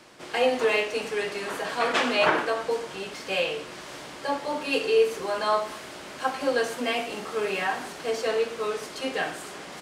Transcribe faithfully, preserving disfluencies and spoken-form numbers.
I would like to introduce how to make tteokbokki today. Tteokbokki is one of popular snack in Korea, especially for students.